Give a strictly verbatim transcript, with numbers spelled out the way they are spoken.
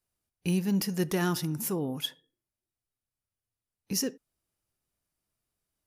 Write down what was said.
even to the doubting thought, is it